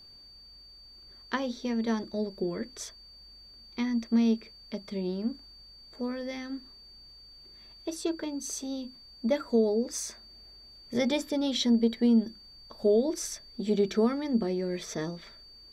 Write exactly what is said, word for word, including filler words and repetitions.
I have done all cords and make a trim for them. As you can see, the holes, the destination between holes you determine by yourself.